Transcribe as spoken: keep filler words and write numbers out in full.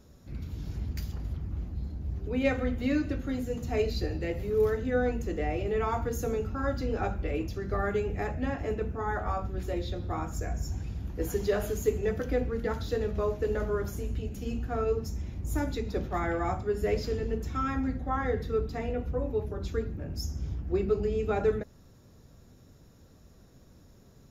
We have reviewed the presentation that you are hearing today, and it offers some encouraging updates regarding Aetna and the prior authorization process. It suggests a significant reduction in both the number of C P T codes subject to prior authorization and the time required to obtain approval for treatments. We believe other